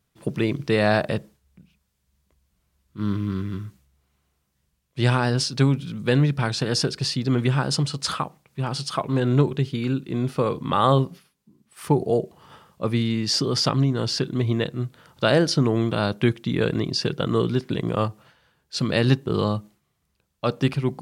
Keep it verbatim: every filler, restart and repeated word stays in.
problem, det er, at mm, vi har altså, det er jo vanvittigt paradoksalt, jeg selv skal sige det, men vi har altså så travlt. Vi har så travlt med at nå det hele inden for meget få år, og vi sidder og sammenligner os selv med hinanden. Og der er altid nogen, der er dygtigere end en selv, der er noget lidt længere, som er lidt bedre. Og det kan du